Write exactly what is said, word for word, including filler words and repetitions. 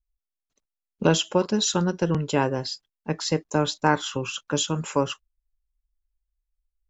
Les potes són ataronjades, excepte els tarsos, que són foscos.